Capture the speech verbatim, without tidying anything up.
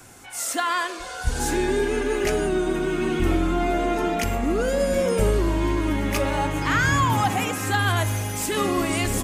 Son to